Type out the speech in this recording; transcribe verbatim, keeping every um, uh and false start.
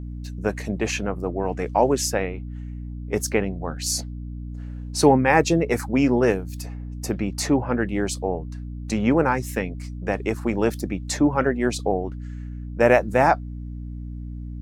the condition of the world, they always say it's getting worse. So imagine if we lived to be two hundred years old. Do you and I think that if we live to be two hundred years old, that at that